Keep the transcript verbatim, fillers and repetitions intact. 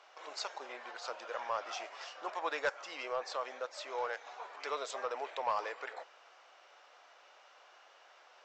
Un sacco di personaggi drammatici, non proprio dei cattivi, ma insomma fin d'azione, tutte cose sono andate molto male, per cui